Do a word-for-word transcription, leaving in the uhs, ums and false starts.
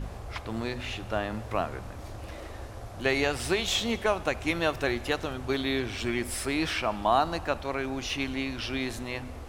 что мы считаем правильным. Для язычников такими авторитетами были жрецы, шаманы, которые учили их жизни.